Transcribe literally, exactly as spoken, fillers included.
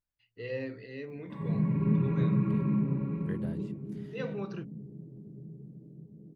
É, é muito bom, muito bom mesmo. Verdade. Tem algum outro